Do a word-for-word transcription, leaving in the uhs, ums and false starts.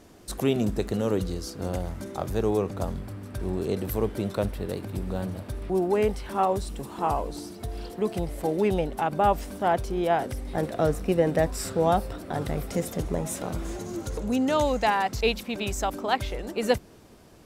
Screening technologies uh, are very welcome to a developing country like Uganda. We went house to house looking for women above thirty years. And I was given that swab and I tested myself. We know that H P V self-collection is a